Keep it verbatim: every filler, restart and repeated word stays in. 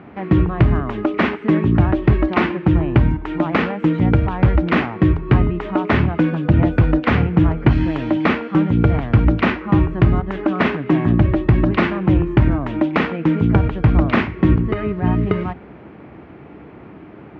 Enter my house. Siri got kicked off the plane. Wireless jet fired me up. I be talking up some gas on the plane like a train. Haunted fans. Call some other contrabands. With some ace thrown. They pick up the phone. Siri rapping like